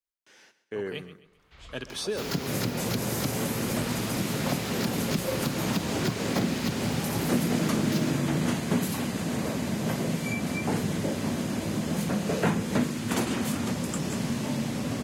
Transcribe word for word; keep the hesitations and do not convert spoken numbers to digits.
Okay. Øhm, er det baseret på?